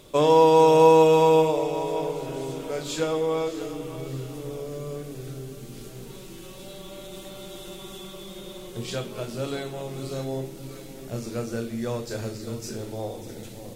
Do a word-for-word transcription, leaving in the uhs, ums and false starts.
Oh, Bashawar. امشب غزل امام زمان از غزلیات حضرت امام